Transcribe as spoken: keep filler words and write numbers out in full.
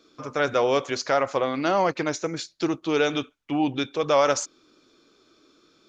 atrás da outra, e os caras falando, não, é que nós estamos estruturando tudo, e toda hora